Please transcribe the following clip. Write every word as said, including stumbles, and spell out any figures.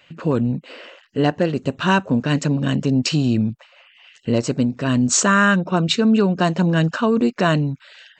ผลและประสิทธิภาพของการทำงานเป็นทีมและจะเป็นการสร้างความเชื่อมโยงการทำงานเข้าด้วยกัน